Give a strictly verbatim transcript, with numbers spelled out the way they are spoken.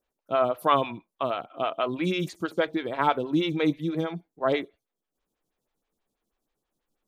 uh, from uh, a, a league's perspective and how the league may view him, right?